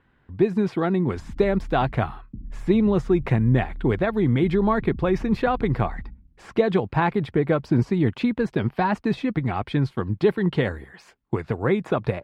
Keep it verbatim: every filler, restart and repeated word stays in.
Business running with Stamps dot com. Seamlessly connect with every major marketplace and shopping cart. Schedule package pickups and see your cheapest and fastest shipping options from different carriers, with rates up to